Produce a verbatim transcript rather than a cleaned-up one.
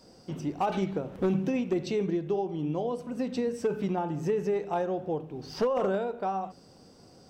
Adică întâi decembrie două mii nouăsprezece să finalizeze aeroportul, fără ca